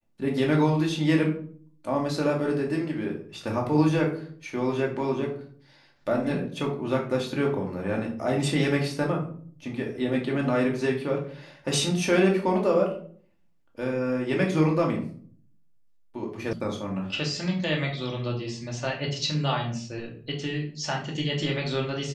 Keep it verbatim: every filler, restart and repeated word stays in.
Direkt yemek olduğu için yerim. Ama mesela böyle dediğim gibi işte hap olacak, şu olacak, bu olacak. Ben de çok uzaklaştırıyor konuları. Yani aynı şey yemek istemem. Çünkü yemek yemenin ayrı bir zevki var. Ha şimdi şöyle bir konu da var. Ee, yemek zorunda mıyım bu, bu şeyden sonra? Kesinlikle yemek zorunda değilsin. Mesela et için de aynısı. Eti, sentetik eti yemek zorunda değilsin.